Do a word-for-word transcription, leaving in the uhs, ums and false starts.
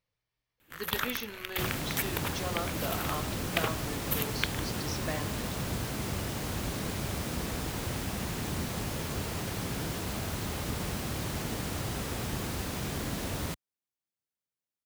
The division moved to Jalandhar after the Boundary Force was disbanded.